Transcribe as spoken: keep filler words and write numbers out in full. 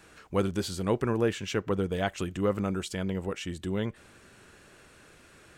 whether this is an open relationship, whether they actually do have an understanding of what she's doing.